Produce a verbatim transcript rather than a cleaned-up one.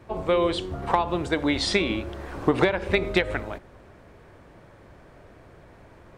Those problems that we see, we've got to think differently.